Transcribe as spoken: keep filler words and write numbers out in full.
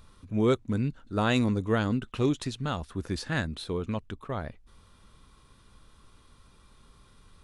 The workman, lying on the ground, closed his mouth with his hand so as not to cry.